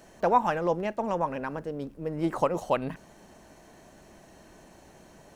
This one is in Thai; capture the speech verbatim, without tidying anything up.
แต่ว่าหอยนางรมเนี่ยต้องระวังหน่อยนะมันจะมีมันมีขนขน